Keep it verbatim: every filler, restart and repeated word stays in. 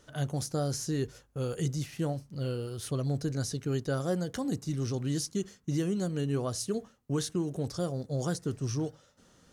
Un constat assez euh, édifiant euh, sur la montée de l'insécurité à Rennes. Qu'en est-il aujourd'hui? Est-ce qu'il y a une amélioration ou est-ce qu'au contraire, on, on reste toujours